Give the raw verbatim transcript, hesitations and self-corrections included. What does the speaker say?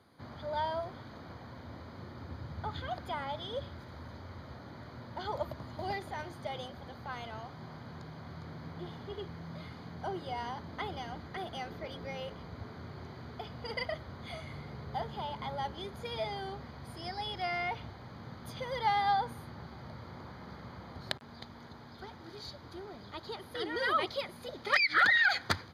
Hello? Oh, hi, Daddy. Oh, of course I'm studying for the final. Oh, yeah, I know. I am pretty great. Okay, I love you too. See you later. Toodles. What? What is she doing? I can't see. Move. I can't see.